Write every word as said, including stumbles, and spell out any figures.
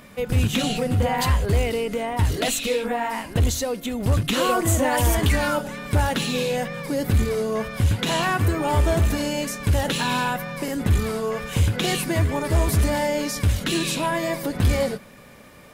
Baby, you and that, let it out, let's get right. Let me show you what good old time. How did I end up right here with you? After all the things that I've been through, it's been one of those days you try and forget it.